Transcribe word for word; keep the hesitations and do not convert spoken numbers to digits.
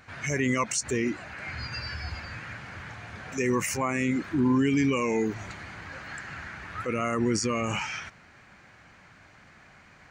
heading upstate. They were flying really low, but I was uh,